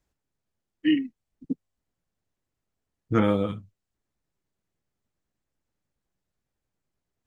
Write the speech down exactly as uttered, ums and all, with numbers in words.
อืมเออ